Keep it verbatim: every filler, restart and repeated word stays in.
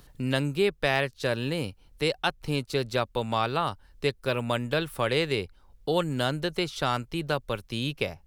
नंगे पैर चलने ते हत्थें च जपमाला ते करमंडल फड़े दे, ओह् नंद ते शांति दा प्रतीक ऐ।